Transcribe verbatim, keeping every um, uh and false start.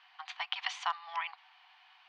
until they give us some more information.